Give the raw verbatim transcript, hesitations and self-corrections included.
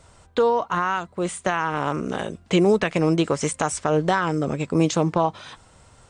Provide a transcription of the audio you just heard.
a questa tenuta che non dico si sta sfaldando, ma che comincia un po'